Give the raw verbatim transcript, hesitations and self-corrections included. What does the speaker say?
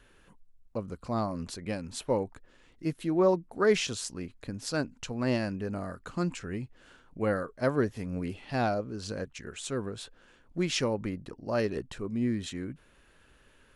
of the clowns again spoke, "if you will graciously consent to land in our country, where everything we have is at your service, we shall be delighted to amuse you."